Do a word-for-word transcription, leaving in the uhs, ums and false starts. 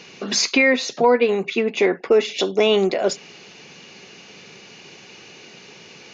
obscure sporting future pushed Ling to